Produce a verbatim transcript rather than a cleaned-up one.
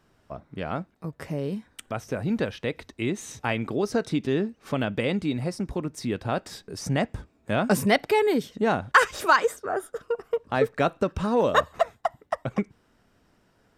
Ja. Okay. Was dahinter steckt, ist ein großer Titel von einer Band, die in Hessen produziert hat. Snap. Ja? Oh, Snap kenne ich. Ja. Ach, ich weiß was. I've got the power.